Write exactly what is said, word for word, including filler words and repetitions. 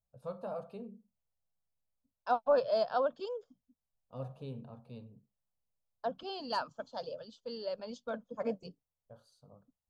اتفرجت على اركين. او اور كينج. اركين اركين. اركين لا ما اتفرجتش عليه، ماليش في ال- ماليش برضه في الحاجات دي. يا خسارة.